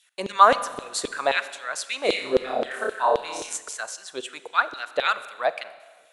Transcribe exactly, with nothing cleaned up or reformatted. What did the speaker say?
In the minds of those who come after us, we may remember for qualities and successes which we quite left out of the reckoning.